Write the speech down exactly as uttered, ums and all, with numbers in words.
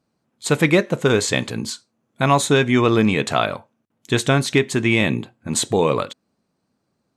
So forget the first sentence, and I'll serve you a linear tale. Just don't skip to the end and spoil it.